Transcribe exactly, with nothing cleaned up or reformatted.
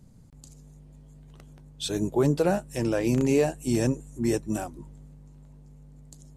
Se encuentra en la India y en Vietnam.